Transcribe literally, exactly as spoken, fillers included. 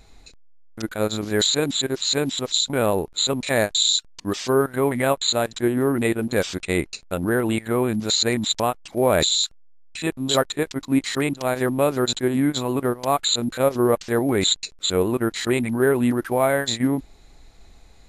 Because of their sensitive sense of smell, some cats prefer going outside to urinate and defecate, and rarely go in the same spot twice. Kittens are typically trained by their mothers to use a litter box and cover up their waste, so litter training rarely requires you